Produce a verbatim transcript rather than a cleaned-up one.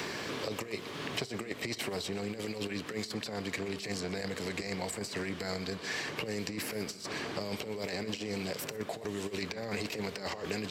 a great, just a great piece for us. You know, he never knows what he brings. Sometimes he can really change the dynamic of the game, offensive rebounding, playing defense, um, playing with a lot of energy. In that third quarter, we were really down. He came with that heart and energy.